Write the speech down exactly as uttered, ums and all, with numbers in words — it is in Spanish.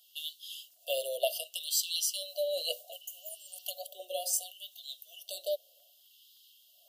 pero la gente lo sigue haciendo y después, bueno, uno está acostumbrado a hacerlo como culto y todo.